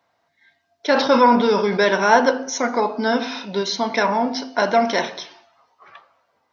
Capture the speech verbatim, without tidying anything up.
quatre-vingt-deux rue Belrade, cinquante-neuf, deux cent quarante à Dunkerque